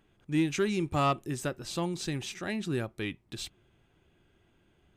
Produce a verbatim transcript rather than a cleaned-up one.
The intriguing part is that the song seems strangely upbeat despite